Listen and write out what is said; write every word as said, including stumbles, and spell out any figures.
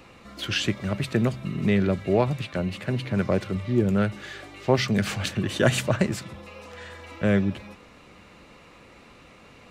zu schicken. Habe ich denn noch... Ne, Labor habe ich gar nicht. Kann ich keine weiteren hier, ne? Forschung erforderlich. Ja, ich weiß. Ja, gut.